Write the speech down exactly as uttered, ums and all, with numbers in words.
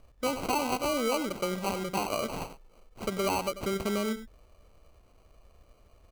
Yes, I have only one thing hand powers, said the rabbit gentleman.